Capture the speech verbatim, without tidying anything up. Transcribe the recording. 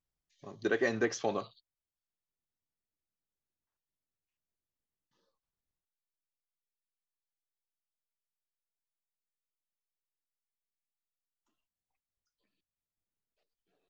Direkt endeks fonu.